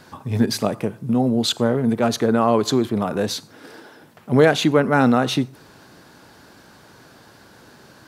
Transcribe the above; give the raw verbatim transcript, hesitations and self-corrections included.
And it's like a normal square room. And the guy's going, oh, it's always been like this. And we actually went round, I actually